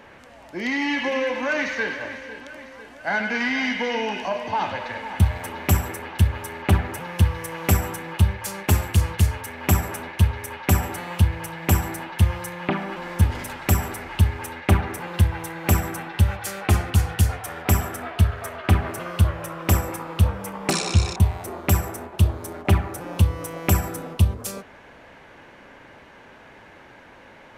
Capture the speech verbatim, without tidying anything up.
The evil of racism and the evil of poverty.